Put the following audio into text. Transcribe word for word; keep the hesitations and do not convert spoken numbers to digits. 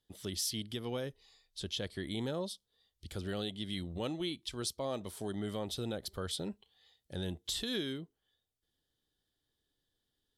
monthly seed giveaway. So check your emails because we only give you one week to respond before we move on to the next person. And then two,